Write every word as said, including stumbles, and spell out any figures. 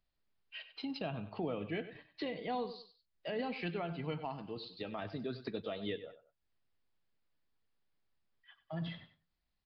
听起来很酷诶，我觉得这要呃要学对软体会花很多时间吗？还是你就是这个专业的？完全